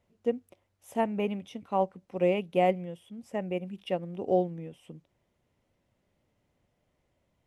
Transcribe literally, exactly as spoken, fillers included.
ettim. Sen benim için kalkıp buraya gelmiyorsun. Sen benim hiç yanımda olmuyorsun.